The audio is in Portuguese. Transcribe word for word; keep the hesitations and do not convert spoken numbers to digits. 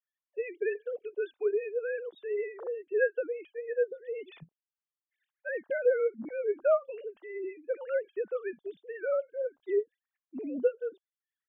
A impressão que eu tô escolhendo, né? Não sei, diretamente, bem diretamente. Ai, cara, eu, eu, eu tava falando que a monarquia talvez fosse melhor, cara, porque não tantas